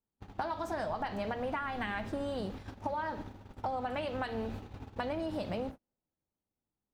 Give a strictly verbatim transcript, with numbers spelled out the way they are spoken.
แล้วเราก็เสนอว่าแบบนี้มันไม่ได้นะพี่เพราะว่าเออมันไม่มันมันไม่มีเหตุไม่